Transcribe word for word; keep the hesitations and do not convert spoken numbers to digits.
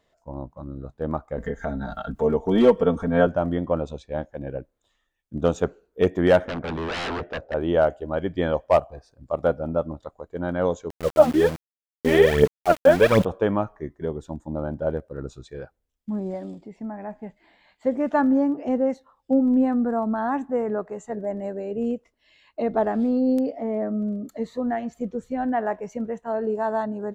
con, con los temas que aquejan a, al pueblo judío, pero en general también con la sociedad en general. Entonces, este viaje en realidad y esta estadía aquí en Madrid tiene dos partes. En parte atender nuestras cuestiones de negocio, pero también eh, atender otros temas que creo que son fundamentales para la sociedad. Muy bien, muchísimas gracias. Sé que también eres un miembro más de lo que es el Beneverit. Eh, para mí eh, es una institución a la que siempre he estado ligada a nivel